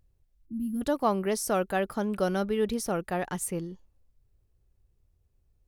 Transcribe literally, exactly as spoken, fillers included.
বিগত কংগ্ৰেছ চৰকাৰখন গণবিৰোধী চৰকাৰ আছিল